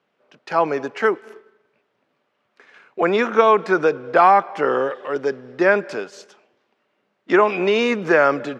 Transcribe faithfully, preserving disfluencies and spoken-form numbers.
to tell me the truth. When you go to the doctor or the dentist, you don't need them to